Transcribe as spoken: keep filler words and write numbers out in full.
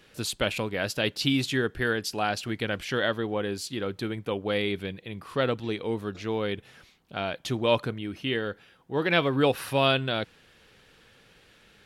the special guest. I teased your appearance last week, and I'm sure everyone is, you know, doing the wave and incredibly overjoyed uh, to welcome you here. We're going to have a real fun uh,